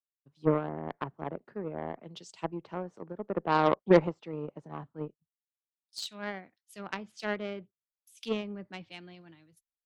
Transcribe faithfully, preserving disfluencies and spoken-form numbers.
of your athletic career and just have you tell us a little bit about your history as an athlete. Sure. So I started skiing with my family when I was